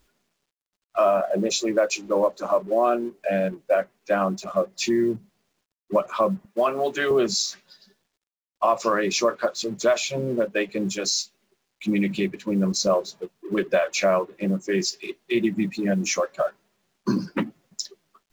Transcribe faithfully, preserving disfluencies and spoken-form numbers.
Uh, initially, that should go up to hub one and back down to hub two. What hub one will do is offer a shortcut suggestion that they can just communicate between themselves with, with that child interface A D V P N shortcut.